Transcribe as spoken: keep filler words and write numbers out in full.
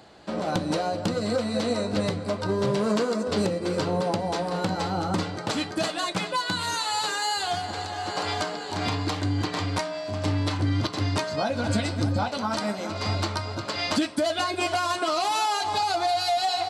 जिथे रंग दानो तवे